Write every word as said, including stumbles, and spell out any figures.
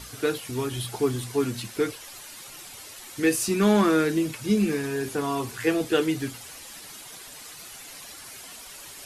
place, tu vois, je scroll, je scroll le TikTok. Mais sinon, euh, LinkedIn, euh, ça m'a vraiment permis de